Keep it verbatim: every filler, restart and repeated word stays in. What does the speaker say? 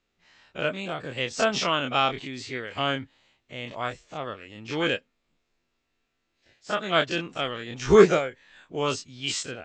But I mean, I could have sunshine and barbecues here at home, and I thoroughly enjoyed it. Something I didn't thoroughly enjoy, though, was yesterday.